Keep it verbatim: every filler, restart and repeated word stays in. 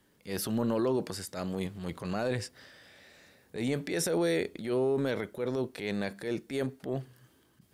Eh, su monólogo pues está muy, muy con madres. De ahí empieza, güey. Yo me recuerdo que en aquel tiempo